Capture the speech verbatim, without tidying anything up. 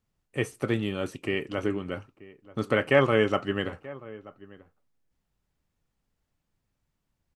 Estreñido, así que la segunda. No, espera, que al revés, la primera.